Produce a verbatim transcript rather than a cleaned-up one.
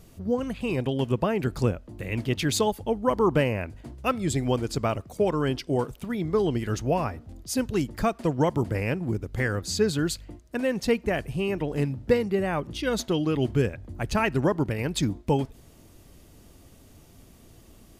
one handle of the binder clip, then get yourself a rubber band. I'm using one that's about a quarter inch or three millimeters wide. Simply cut the rubber band with a pair of scissors and then take that handle and bend it out just a little bit. I tied the rubber band to both